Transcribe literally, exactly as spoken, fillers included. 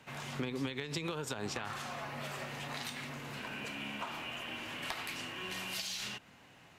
每每个人经过合掌一下。